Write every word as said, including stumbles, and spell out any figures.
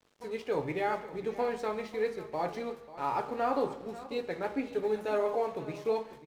Dnešného videa. My dúfam, že sa vám dnešný recept páčil a ako náhodou skúste, tak napíšte do komentárov, ako vám to vyšlo.